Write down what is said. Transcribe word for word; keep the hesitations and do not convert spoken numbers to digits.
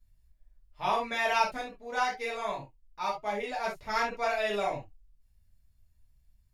हम मैराथन पूरा केलहुँ आ पहिल स्थान पर अयलहुँ।